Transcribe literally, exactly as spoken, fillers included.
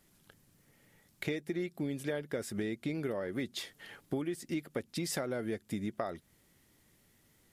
ਖੇਤਰੀ ਕੁਈਨਜ਼ਲੈਂਡ ਕਸਬੇ ਕਿੰਗਰੋਏ ਵਿੱਚ ਪੁਲਿਸ ਇੱਕ ਪੱਚੀ ਸਾਲਾ ਵਿਅਕਤੀ ਦੀ ਭਾਲ